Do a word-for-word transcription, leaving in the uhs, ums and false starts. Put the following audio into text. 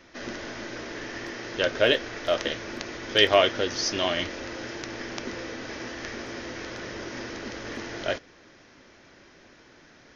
Did I cut it? Okay. It's very hard because it's snowing.